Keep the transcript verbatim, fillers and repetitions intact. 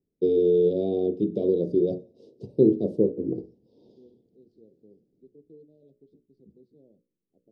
eh, ha quitado la ciudad de alguna forma.